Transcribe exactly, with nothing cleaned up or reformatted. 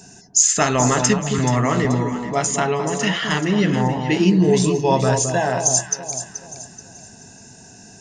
سلامت بیماران ما و سلامت همه ما به این موضوع وابسته است.